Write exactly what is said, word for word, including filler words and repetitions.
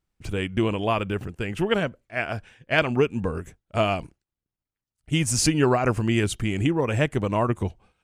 today doing a lot of different things. We're going to have Adam Rittenberg. Um, he's the senior writer from E S P N. He wrote a heck of an article